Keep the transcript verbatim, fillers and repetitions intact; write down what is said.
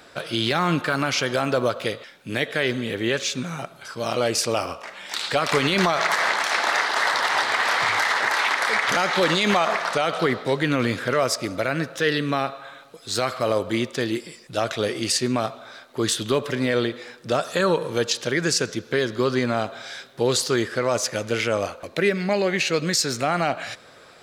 i Janka našeg Andabake, neka im je vječna hvala i slava. Kako njima, kako njima, tako i poginulim hrvatskim braniteljima, zahvala obitelji, dakle i svima koji su doprinijeli da evo već trideset pet godina postoji Hrvatska država. Prije malo više od mjesec dana